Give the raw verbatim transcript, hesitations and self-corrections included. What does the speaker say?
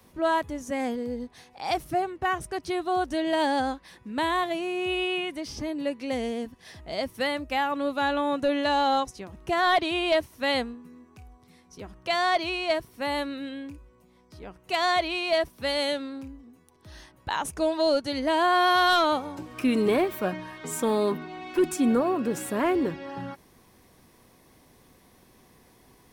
déploie tes ailes et fais parce que tu vaux de l'or. Marie déchaîne le glaive F M car nous valons de l'or sur Cadi F M, sur Cadi F M, sur Cadi F M, parce qu'on vaut de l'or. Cunef, son petit nom de scène,